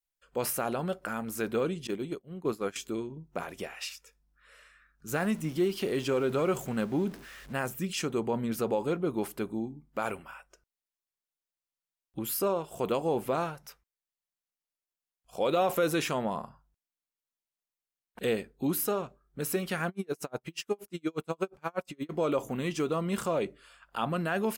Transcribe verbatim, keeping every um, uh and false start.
با سلام غمزه‌داری جلوی اون گذاشت و برگشت. زن دیگه‌ای که اجاره‌دار خونه بود نزدیک شد و با میرزا باقر به گفتگو بر اومد. اوستا خدا قوت. خداحافظ شما. اه اوستا مثل این که همین یه ساعت پیش گفتی یه اتاق پرت یا یه بالاخونه جدا میخوای، اما نگفتی